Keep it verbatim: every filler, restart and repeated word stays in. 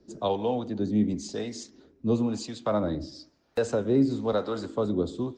ao longo de dois mil e vinte e seis nos municípios paranaenses. Dessa vez, os moradores de Foz do Iguaçu